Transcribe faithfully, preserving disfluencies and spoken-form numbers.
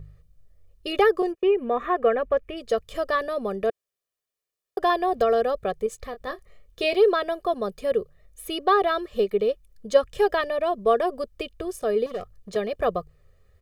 ଇଡାଗୁଞ୍ଜି ମହାଗଣପତି ଯକ୍ଷଗାନ ମଣ୍ଡଳୀ ଯକ୍ଷଗାନ ଦଳର ପ୍ରତିଷ୍ଠାତା କେରେମାନଙ୍କ ମଧ୍ୟରୁ ଶିବାରାମ ହେଗଡ଼େ ଯକ୍ଷଗାନର ବଡ଼ଗୁତିଟ୍ଟୁ ଶୈଳୀର ଜଣେ ପ୍ରବକ୍ତା ।